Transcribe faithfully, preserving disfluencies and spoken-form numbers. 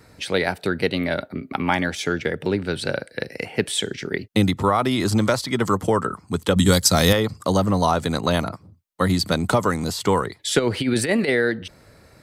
Actually, after getting a, a minor surgery, I believe it was a, a hip surgery. Andy Parati is an investigative reporter with W X I A, eleven Alive in Atlanta, where he's been covering this story. So he was in there